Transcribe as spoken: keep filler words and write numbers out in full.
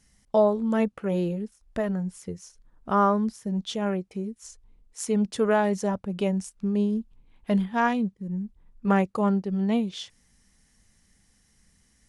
All my prayers, penances, alms, and charities seem to rise up against me and heighten my condemnation.